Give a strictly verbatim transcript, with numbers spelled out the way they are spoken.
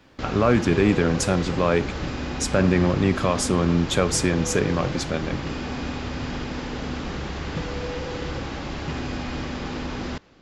loaded either in terms of like spending what Newcastle and Chelsea and City might be spending.